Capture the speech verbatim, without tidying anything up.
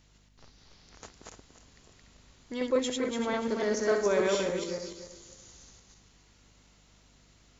Не больше понимаем, когда я с тобой общаюсь.